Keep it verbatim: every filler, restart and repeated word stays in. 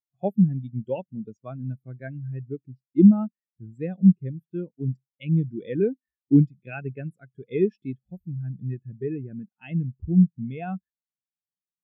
Hoffenheim gegen Dortmund, das waren in der Vergangenheit wirklich immer sehr umkämpfte und enge Duelle. Und gerade ganz aktuell steht Hoffenheim in der Tabelle ja mit einem Punkt mehr